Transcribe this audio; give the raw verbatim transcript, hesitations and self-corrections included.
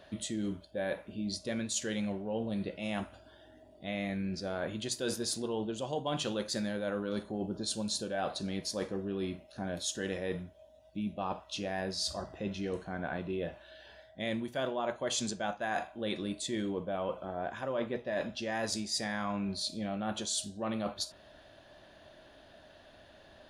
YouTube that he's demonstrating a Roland amp, and uh, he just does this little, there's a whole bunch of licks in there that are really cool, but this one stood out to me. It's like a really kind of straight ahead bebop jazz arpeggio kind of idea. And we've had a lot of questions about that lately too, about uh, how do I get that jazzy sound, you know, not just running up.